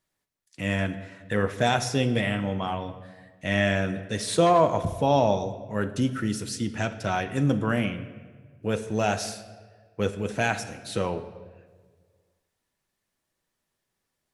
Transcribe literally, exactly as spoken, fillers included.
and they were fasting the animal model, and they saw a fall or a decrease of C-peptide in the brain with less, with, with fasting. So